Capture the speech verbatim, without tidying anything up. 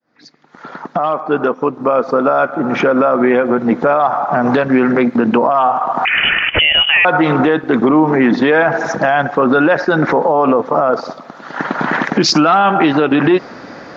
After the khutbah salat, inshallah, we have a nikah, and then we'll make the dua. Being that the groom is here, and for the lesson for all of us, Islam is a religion